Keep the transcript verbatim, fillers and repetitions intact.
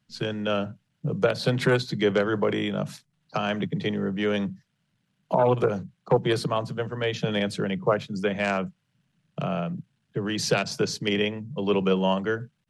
It's in uh, the best interest to give everybody enough time to continue reviewing all of the copious amounts of information and answer any questions they have, um, to recess this meeting a little bit longer.